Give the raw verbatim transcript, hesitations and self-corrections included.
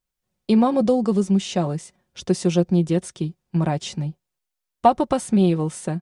И мама долго возмущалась, что сюжет не детский, мрачный. Папа посмеивался,